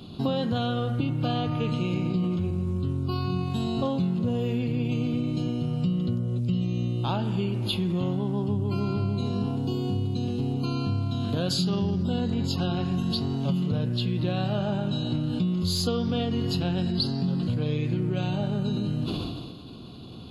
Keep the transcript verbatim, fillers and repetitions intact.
when I'll be back again. Oh babe, I hate to go. There's so many times I've let you down, so many times I've prayed around.